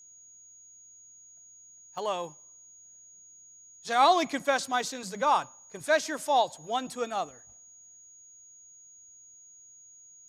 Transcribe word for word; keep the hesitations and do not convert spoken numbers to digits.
Hello? You say, I only confess my sins to God. Confess your faults one to another.